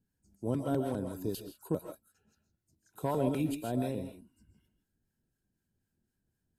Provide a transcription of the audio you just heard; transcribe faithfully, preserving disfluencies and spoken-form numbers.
one by one with his crook, calling each by name.